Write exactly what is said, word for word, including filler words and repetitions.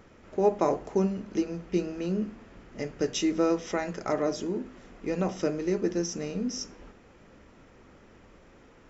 Kuo Pao Kun Lim Pin Min and Percival Frank Aroozoo you are not familiar with these names